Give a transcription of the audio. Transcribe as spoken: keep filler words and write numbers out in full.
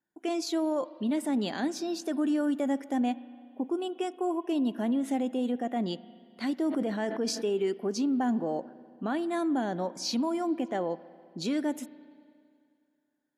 保険証を皆さんに安心してご利用いただくため、国民健康保険に加入されている方に、台東区で把握している個人番号、マイナンバーの下よん桁をじゅうがつ